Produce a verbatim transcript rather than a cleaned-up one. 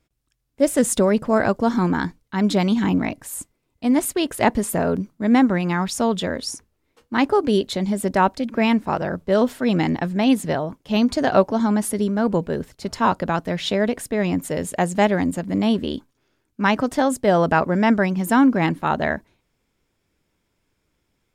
This is StoryCorps Oklahoma. I'm Jenny Heinrichs. In this week's episode, Remembering Our Soldiers, Michael Beach and his adopted grandfather, Bill Freeman of Maysville, came to the Oklahoma City mobile booth to talk about their shared experiences as veterans of the Navy. Michael tells Bill about remembering his own grandfather